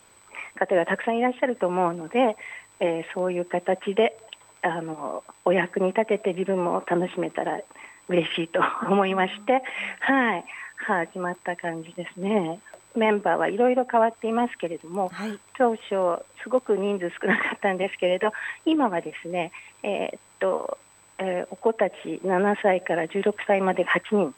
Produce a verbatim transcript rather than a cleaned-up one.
方がたくさんいらっしゃると思うので、えー、そういう形であのお役に立てて自分も楽しめたら嬉しいと思いまして、はい、始まった感じですね。メンバーはいろいろ変わっていますけれども、はい、当初すごく人数少なかったんですけれど、今はですね、えーっとえー、お子たちななさいからじゅうろくさいまではちにん